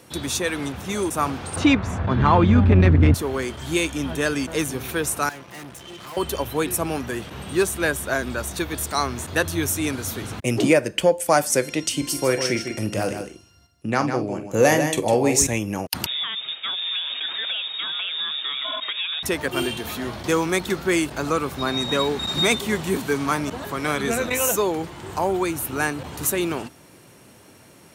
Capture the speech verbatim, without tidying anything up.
To be sharing with you some tips on how you can navigate your way here in Delhi as your first time and how to avoid some of the useless and uh, stupid scams that you see in the streets. And here are the top five safety tips for a trip in Delhi. Number one, learn to always say no. Take advantage of you. They will make you pay a lot of money. They will make you give them money for no reason. So always learn to say no.